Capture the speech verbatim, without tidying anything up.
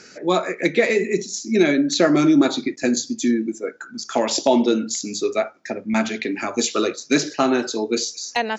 Well, again, it's, you know, in ceremonial magic, it tends to be do with, like, with correspondence and sort of that kind of magic and how this relates to this planet or this. And